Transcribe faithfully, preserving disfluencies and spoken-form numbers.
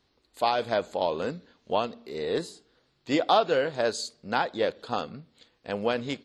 Five have fallen. One is. The other has not yet come. And when he